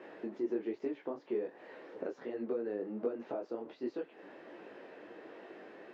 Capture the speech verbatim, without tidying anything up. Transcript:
de tes objectifs, je pense que ça serait une bonne, une bonne façon. Puis c'est sûr que